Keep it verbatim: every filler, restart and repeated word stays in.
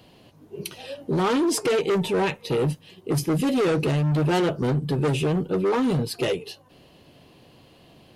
Lionsgate Interactive is the video game development division of Lionsgate.